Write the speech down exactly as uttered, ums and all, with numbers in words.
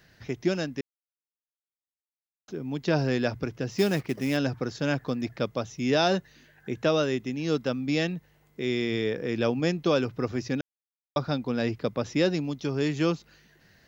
gestión ante muchas de las prestaciones que tenían las personas con discapacidad. Estaba detenido también eh, el aumento a los profesionales que trabajan con la discapacidad y muchos de ellos